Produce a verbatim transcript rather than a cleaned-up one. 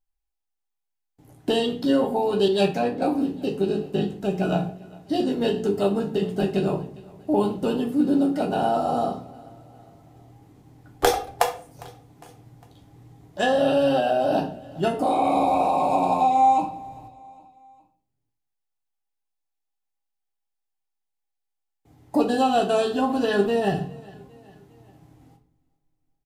天気予報で夜間が降ってくるって言ったからヘルメットかぶってきたけど、本当に降るのかな。えー、横これなら大丈夫だよね。